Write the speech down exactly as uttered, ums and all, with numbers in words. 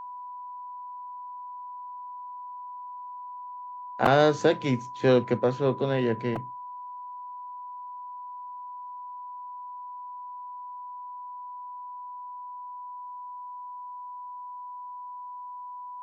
Ah, Saki, che, ¿qué pasó con ella? ¿Qué?